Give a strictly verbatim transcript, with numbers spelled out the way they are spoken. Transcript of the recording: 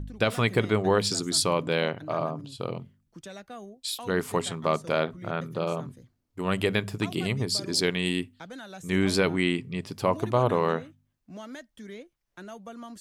definitely could have been worse, as we saw there. Um, so just very fortunate about that. And um, you want to get into the game? Is is there any news that we need to talk about, or?